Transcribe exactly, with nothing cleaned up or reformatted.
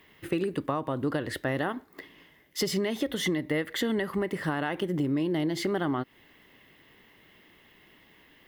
Φίλοι του Πάω Παντού, καλησπέρα. Σε συνέχεια των συνεντεύξεων έχουμε τη χαρά και την τιμή να είναι σήμερα μαζί